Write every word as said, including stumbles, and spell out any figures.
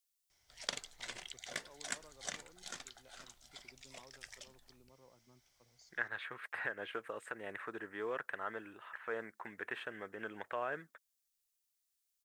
كنت اول مره اجربه اقول لك لا انا حبيته جدا وعاوز اكرره كل مره وادمنته خلاص. انا شفت انا شفت اصلا يعني فود ريفيور كان عامل حرفيا كومبيتيشن ما بين المطاعم